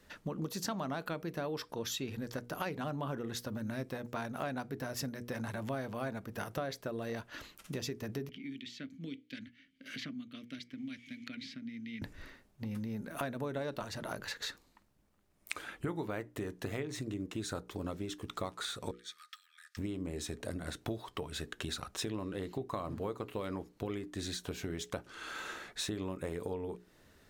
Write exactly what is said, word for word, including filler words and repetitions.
Mutta mut sitten samaan aikaan pitää uskoa siihen, että, että aina on mahdollista mennä eteenpäin, aina pitää sen eteen nähdä vaivaa, aina pitää taistella ja, ja sitten tietenkin yhdessä muiden samankaltaisten maiden kanssa, niin, niin, niin, niin aina voidaan jotain saada aikaiseksi. Joku väitti, että Helsingin kisat vuonna tuhatyhdeksänsataaviisikymmentäkaksi olisivat viimeiset N S-puhtoiset kisat. Silloin ei kukaan boikotoinut poliittisista syistä. Silloin ei ollut